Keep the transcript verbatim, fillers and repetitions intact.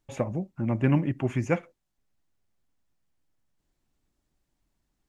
cerveau, un adénome hypophysaire.